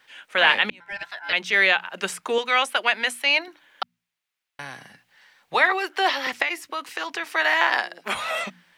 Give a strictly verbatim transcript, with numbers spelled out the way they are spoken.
for that. Right. I mean, Nigeria, the schoolgirls that went missing. Uh, where was the Facebook filter for that?